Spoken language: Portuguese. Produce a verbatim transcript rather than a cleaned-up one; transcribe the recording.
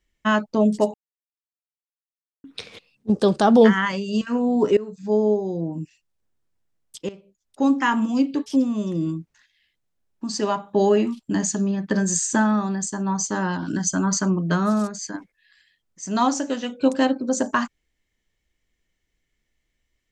Ah, tô um pouco. Então tá bom. Aí eu, eu vou é, contar muito com com seu apoio nessa minha transição, nessa nossa, nessa nossa mudança. Nossa, que eu, que eu quero que você